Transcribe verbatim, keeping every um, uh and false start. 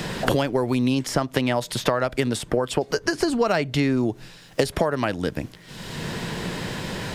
point where we need something else to start up in the sports world. This is what I do as part of my living.